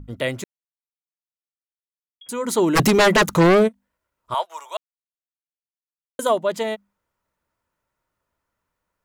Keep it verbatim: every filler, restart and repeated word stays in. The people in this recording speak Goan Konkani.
जाण्ट्यांच्यो चड सवलती मेळटात खंय? हांव भुरगो जावपाचें.